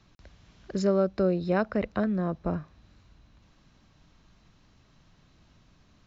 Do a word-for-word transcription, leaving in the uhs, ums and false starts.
золотой якорь анапа